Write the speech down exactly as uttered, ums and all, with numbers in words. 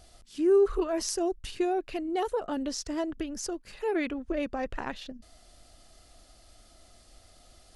You who are so pure can never understand being so carried away by passion.